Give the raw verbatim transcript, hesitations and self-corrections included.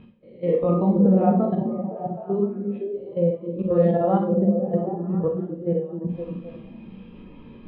eh, por cómo está trabajando en la salud eh, y por el avance, me parece muy importante.